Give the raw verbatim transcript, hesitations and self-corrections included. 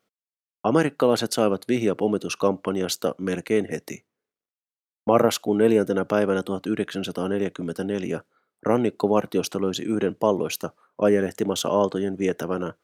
Amerikkalaiset saivat vihja pommituskampanjasta melkein heti. Marraskuun neljäntenä päivänä tuhatyhdeksänsataaneljäkymmentäneljä rannikkovartiosto löysi yhden palloista ajelehtimassa aaltojen vietävänä